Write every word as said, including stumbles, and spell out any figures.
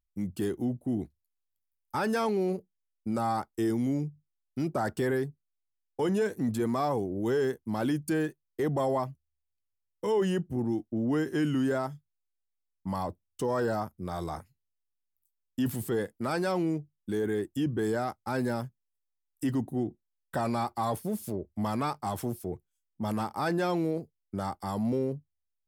nke ukwuu. Anyanwụ na-enwu ntakịrị, onye njem ahụ wee malite ịgbawa. O yipụrụ uwe elu ya ma tụọ ya n'ala. Ifufe n'anyanwụ lere ibe ya anya, ikuku ka na-afụfụ ma na-afụfụ, mana anyanwụ na-amụ